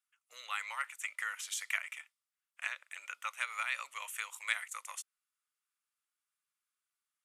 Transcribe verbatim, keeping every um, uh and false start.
online marketing cursussen kijken. En dat hebben wij ook wel veel gemerkt. Dat als